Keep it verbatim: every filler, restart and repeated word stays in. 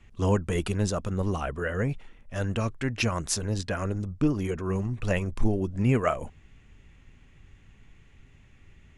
Lord Bacon is up in the library, and Doctor Johnson is down in the billiard room playing pool with Nero.